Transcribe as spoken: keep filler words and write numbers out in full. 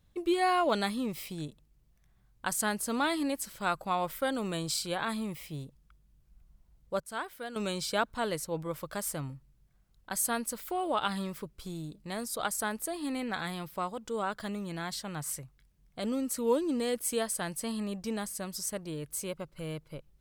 Biara wɔ n'ahemfie. Asantehene te faako a wɔfrɛ no Manhyia Ahemfie. Wɔtaa frɛ no Manhyia Palace wɔ Borɔfo kasa mu. Asantefoɔ wɔ ahemfo pii, nanso Asantehene na ahemfo ahodoɔ a aka no nyinaa hyɛ n'ase. Ɛno nti wɔn nyinaa tie Asantehene di n'asɛm so sɛdeɛ ɛteɛ pɛpɛɛpɛ.